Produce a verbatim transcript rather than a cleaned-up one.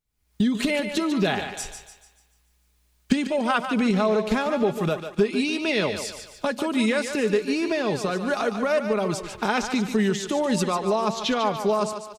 You can't do that. People have to be held accountable for that. The emails. I told you yesterday, the emails I, re- I read when I was asking for your stories about lost jobs, lost